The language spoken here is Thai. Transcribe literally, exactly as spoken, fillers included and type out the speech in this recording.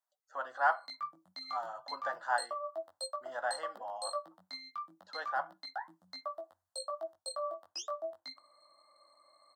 สวัสดีครับคุณแต่งไทยมีอะไรให้หมอช่วยครับ